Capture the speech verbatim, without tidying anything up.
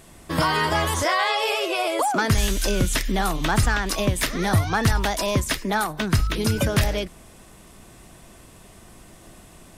All you gotta say is my name is no, my sign is no, my number is no. Mm, you need to let it